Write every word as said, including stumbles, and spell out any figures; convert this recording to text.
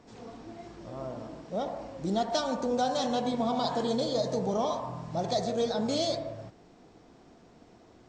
Ha, ya? Binatang tunggangan Nabi Muhammad tadi ni iaitu buraq, malaikat Jibril ambil,